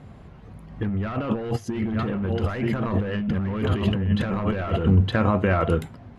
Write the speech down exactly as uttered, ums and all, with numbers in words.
Im Jahr darauf segelte er mit drei Karavellen erneut Richtung Terra Verde.